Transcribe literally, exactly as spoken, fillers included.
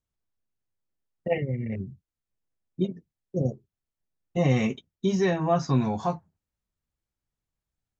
ええ、い、ええ、以前はその、は、